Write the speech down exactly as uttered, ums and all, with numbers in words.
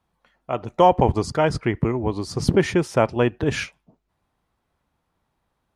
At the top of the skyscraper was a suspicious satellite dish.